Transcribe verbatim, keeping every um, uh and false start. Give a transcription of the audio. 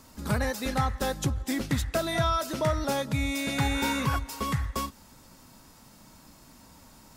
घणे दिना ते चुप थी पिस्टल आज बोलेगी।